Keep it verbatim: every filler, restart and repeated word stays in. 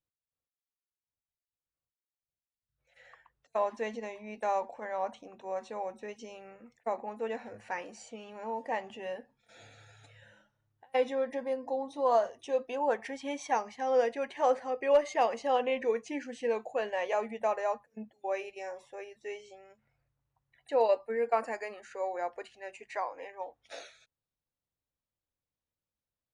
我最近的遇到困扰挺多，就我最近找工作就很烦心，因为我感觉，哎，就是这边工作就比我之前想象的，就跳槽比我想象的那种技术性的困难要遇到的要更多一点，所以最近就我不是刚才跟你说我要不停的去找那种